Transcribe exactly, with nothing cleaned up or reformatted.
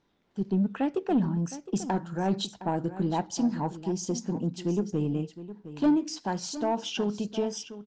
The Democratic Alliance is outraged by the collapsing healthcare system in Tswelopele. Clinics face staff shortages,